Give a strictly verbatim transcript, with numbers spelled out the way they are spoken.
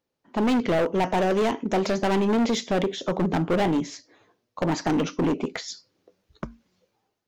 També inclou la paròdia dels esdeveniments històrics o contemporanis, com escàndols polítics.